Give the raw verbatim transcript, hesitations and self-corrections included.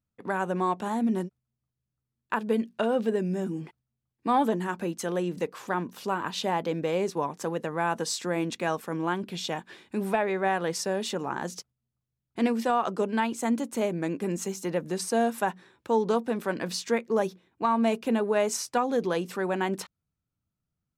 rather more permanent. I'd been over the moon, more than happy to leave the cramped flat I shared in Bayswater with a rather strange girl from Lancashire who very rarely socialised, and who thought a good night's entertainment consisted of the sofa pulled up in front of Strictly while making her way stolidly through an entire